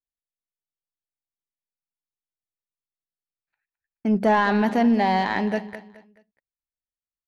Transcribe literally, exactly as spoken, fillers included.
انت عامة عندك